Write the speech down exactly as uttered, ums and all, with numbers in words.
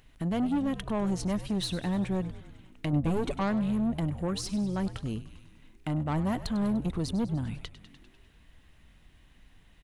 And then he let call his nephew Sir Andred, and bade arm him and horse him lightly, and by that time it was midnight.